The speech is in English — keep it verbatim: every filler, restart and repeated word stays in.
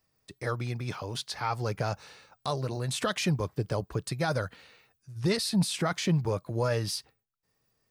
Airbnb hosts have like a, a little instruction book that they'll put together. This instruction book was